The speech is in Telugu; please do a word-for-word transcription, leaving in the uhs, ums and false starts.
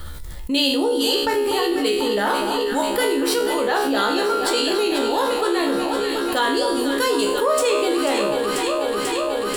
నేను ఏ పరికరాలు లేకుండా ఒక్క నిమిషం కూడా వ్యాయామం చేయలేనేమో అనుకున్నాను, కానీ ఇంకా ఎక్కువ చేయగలిగాను.